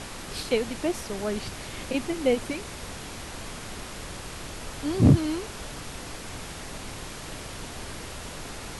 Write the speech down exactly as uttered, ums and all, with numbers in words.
cheio de pessoas, entendesse? Uhum.